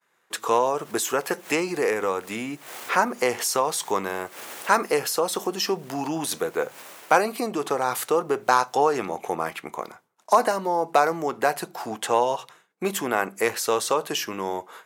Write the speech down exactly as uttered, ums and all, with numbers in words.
کار به صورت غیر ارادی هم احساس کنه هم احساس خودشو بروز بده، برای اینکه این دوتا رفتار به بقای ما کمک میکنن. آدما برای مدت کوتاه میتونن احساساتشونو